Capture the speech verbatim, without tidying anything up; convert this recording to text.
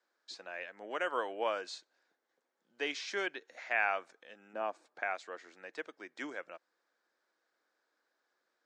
tonight. I mean, whatever it was, they should have enough pass rushers, and they typically do have enough.